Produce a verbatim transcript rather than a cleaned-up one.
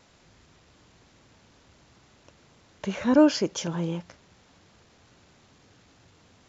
ты хороший человек